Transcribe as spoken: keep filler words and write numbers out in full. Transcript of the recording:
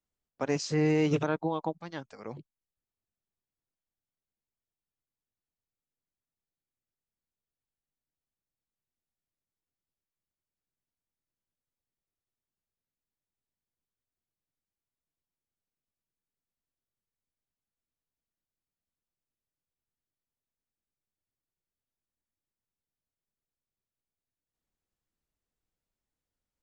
Parece llevar algún acompañante, bro.